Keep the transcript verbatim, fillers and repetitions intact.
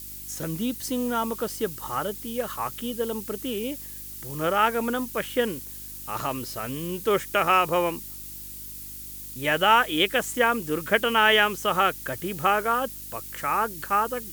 Sandeep sing नामकस्य भारतीयहाकीदलं प्रति पुनरागमनं पश्यन् अहं सन्तुष्टः अभवम्। यदा एकस्यां दुर्घटनायां सः कटिभागात् पक्षाघातग्रस्तः